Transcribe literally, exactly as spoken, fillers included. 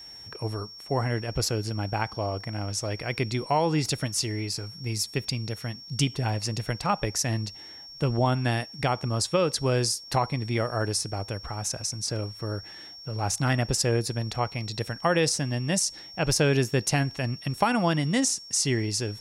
over four hundred episodes in my backlog. And I was like, I could do all these different series of these fifteen different deep dives in different topics. And the one that got the most votes was talking to V R artists about their process. And so for the last nine episodes, I've been talking to different artists. And then this episode is the tenth and, and final one in this series of